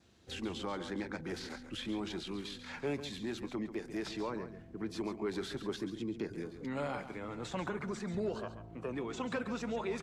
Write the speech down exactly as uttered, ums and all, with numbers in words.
Os meus olhos em minha cabeça, do Senhor Jesus. Antes mesmo que eu me perdesse, olha, eu vou dizer uma coisa, eu sempre gostei muito de me perder. Ah, Adriano, eu só não quero que você morra, entendeu? Eu só não quero que você morra.